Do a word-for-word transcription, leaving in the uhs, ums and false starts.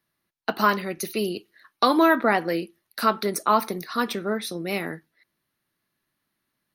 Upon her defeat, Omar Bradley, Compton's often controversial mayor.